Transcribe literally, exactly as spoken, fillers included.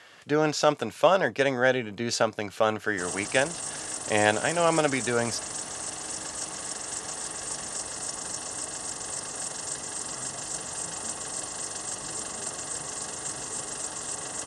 doing something fun or getting ready to do something fun for your weekend. And I know I'm going to be doing